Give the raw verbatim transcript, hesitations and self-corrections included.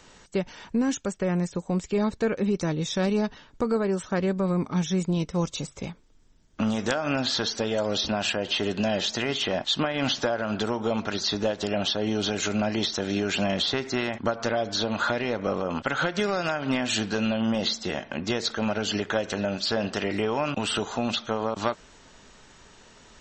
Наш постоянный сухумский автор Виталий Шария поговорил с Харебовым о жизни и творчестве. Недавно состоялась наша очередная встреча с моим старым другом, председателем Союза журналистов Южной Осетии Батрадзом Харебовым. Проходила она в неожиданном месте, в детском развлекательном центре «Леон» у Сухумского вокзала.